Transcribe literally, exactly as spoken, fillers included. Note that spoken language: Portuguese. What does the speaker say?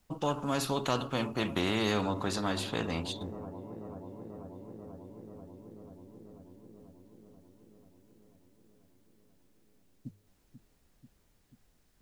um pop mais voltado para M P B, uma coisa mais diferente, né?